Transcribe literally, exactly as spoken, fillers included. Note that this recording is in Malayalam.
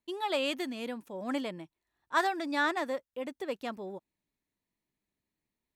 ഇങ്ങള് ഏത് നേരോം ഫോണിലെന്നെ, അതോണ്ട് ഞാനത് എടുത്ത് വെക്കാൻ പോവാ.